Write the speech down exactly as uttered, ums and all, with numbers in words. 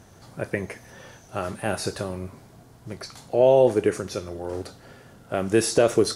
I think um, acetone makes all the difference in the world. Um, this stuff was